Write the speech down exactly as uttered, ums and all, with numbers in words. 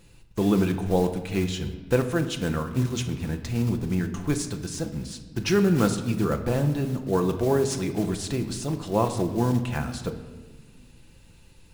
The limited qualification that a Frenchman or Englishman can attain with a mere twist of the sentence, the German must either abandon or laboriously overstate with some colossal worm cast of